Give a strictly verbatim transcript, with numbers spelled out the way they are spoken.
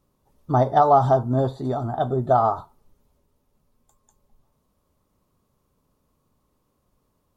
May Allah have mercy on Abu Dhar.